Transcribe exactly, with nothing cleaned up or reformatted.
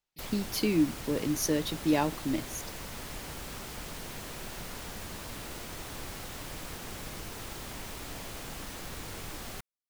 He too were in search of the alchemist.